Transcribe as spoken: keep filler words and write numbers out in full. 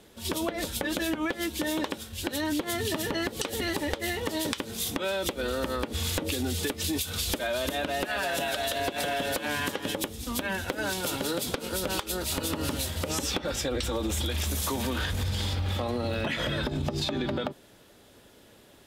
Cannon Taxi. Dat is waarschijnlijk wel de slechtste cover van uh, Chili Peppers.